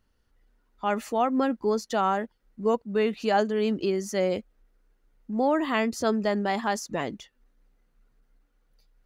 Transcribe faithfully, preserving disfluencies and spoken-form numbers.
Her former co-star Gökberk Yıldırım is uh, more handsome than my husband.